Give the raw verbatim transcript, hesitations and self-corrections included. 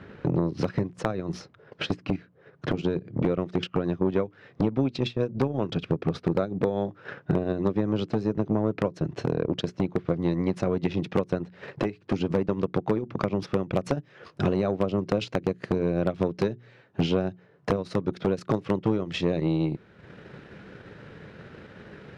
no, zachęcając wszystkich, którzy biorą w tych szkoleniach udział, nie bójcie się dołączać po prostu, tak, bo no wiemy, że to jest jednak mały procent uczestników, pewnie niecałe dziesięć procent tych, którzy wejdą do pokoju, pokażą swoją pracę, ale ja uważam też, tak jak Rafał, ty, że te osoby, które skonfrontują się i